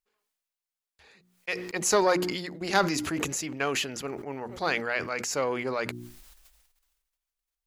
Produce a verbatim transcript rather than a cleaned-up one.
And, and so, like, we have these preconceived notions when, when we're playing, right? Like, so you're like,